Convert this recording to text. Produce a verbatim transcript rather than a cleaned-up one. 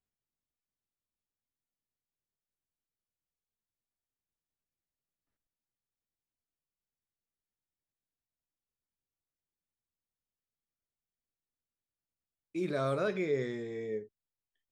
Y la verdad que